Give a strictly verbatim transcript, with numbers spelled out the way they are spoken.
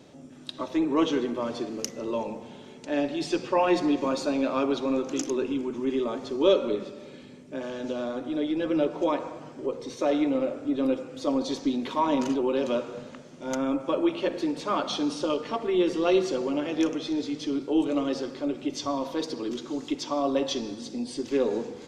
I think Roger had invited him along, and he surprised me by saying that I was one of the people that he would really like to work with. And, uh, you know, you never know quite what to say, you know, you don't know if someone's just being kind or whatever, um, but we kept in touch. And so a couple of years later, when I had the opportunity to organise a kind of guitar festival, it was called Guitar Legends in Seville,